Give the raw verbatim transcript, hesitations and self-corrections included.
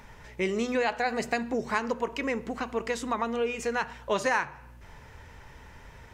El niño de atrás me está empujando. ¿Por qué me empuja? ¿Por qué su mamá no le dice nada? O sea,